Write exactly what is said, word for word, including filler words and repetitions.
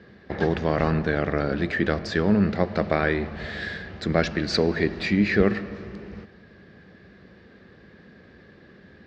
Das Boot war an der Liquidation und hat dabei zum Beispiel solche Tücher